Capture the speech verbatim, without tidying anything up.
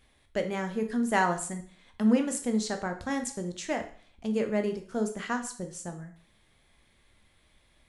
But now here comes Allison, and we must finish up our plans for the trip and get ready to close the house for the summer.